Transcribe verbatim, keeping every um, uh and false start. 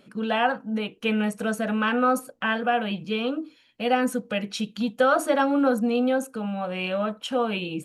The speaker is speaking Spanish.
particular de que nuestros hermanos Álvaro y Jane eran súper chiquitos, eran unos niños como de ocho y